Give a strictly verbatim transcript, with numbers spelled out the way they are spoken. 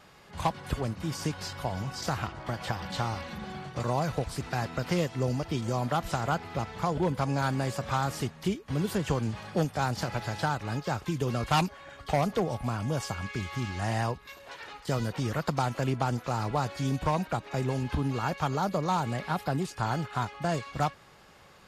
คอป ยี่สิบหก ของสหประชาชาติหนึ่งร้อยหกสิบแปดประเทศลงมติยอมรับสหรัฐกลับเข้าร่วมทำงานในสภาสิทธิมนุษยชนองค์การสหประชาชาติหลังจากที่โดนัลด์ทรัมป์ถอนตัวออกมาเมื่อสามปีที่แล้วเจ้าหน้าที่รัฐบาลตาลิบันกล่าวว่าจีนพร้อมกลับไปลงทุนหลายพันล้านดอลลาร์ในอัฟกานิสถานหากได้รับ